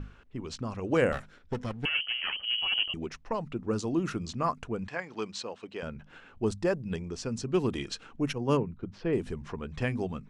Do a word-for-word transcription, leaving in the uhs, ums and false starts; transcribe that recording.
He was not aware that the which prompted resolutions not to entangle himself again was deadening the sensibilities which alone could save him from entanglement.